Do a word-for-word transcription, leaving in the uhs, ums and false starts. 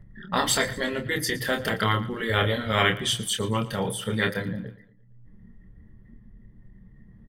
ამ საქმიანობით ძირითადად დაკავებული არიან ღარიბი, სოციალურად დაუცველი ადამიანები.